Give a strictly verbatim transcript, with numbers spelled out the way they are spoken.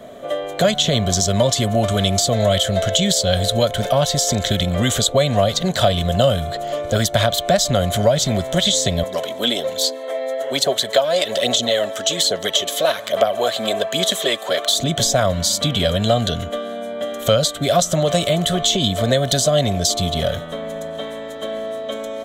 Guy Chambers is a multi-award-winning songwriter and producer who's worked with artists including Rufus Wainwright and Kylie Minogue, though he's perhaps best known for writing with British singer Robbie Williams. We talked to Guy and engineer and producer Richard Flack about working in the beautifully equipped Sleeper Sounds studio in London. First, we asked them what they aimed to achieve when they were designing the studio.